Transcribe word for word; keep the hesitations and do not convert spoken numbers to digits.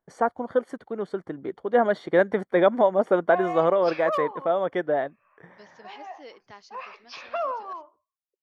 الساعة تكون خلصت تكوني وصلتِ البيت، خديها مشي كده أنتِ في التجمع مثلًا تعالي الزهراء وارجعي تاني فاهمة كده يعني. بس باحس أنت عشان تتمشى لازم تبقى ف